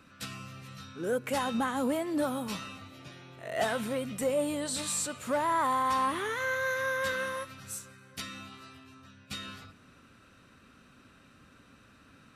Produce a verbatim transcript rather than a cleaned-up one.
Look out my window, every day is a surprise.